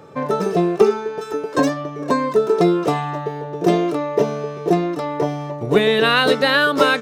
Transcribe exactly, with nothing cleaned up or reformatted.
When I lay down my